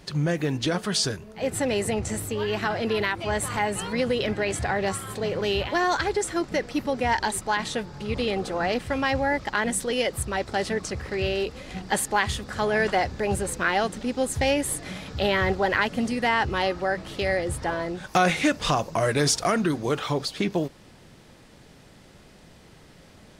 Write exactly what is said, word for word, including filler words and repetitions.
Megan Jefferson. It's amazing to see how Indianapolis has really embraced artists lately. Well, I just hope that people get a splash of beauty and joy from my work. Honestly, it's my pleasure to create a splash of color that brings a smile to people's face. And when I can do that, my work here is done. A hip-hop artist, Underwood hopes people